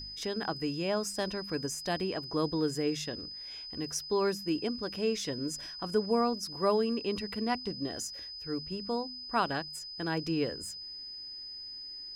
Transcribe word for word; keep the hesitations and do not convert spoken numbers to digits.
of the Yale Center for the Study of Globalization and explores the implications of the world's growing interconnectedness through people, products, and ideas.